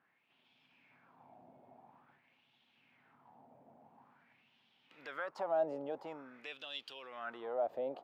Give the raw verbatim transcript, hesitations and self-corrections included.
The veterans in your team, they've done it all around here, I think.